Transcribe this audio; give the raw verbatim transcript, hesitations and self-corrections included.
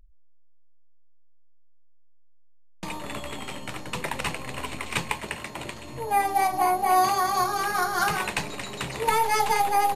La la la la, la la la la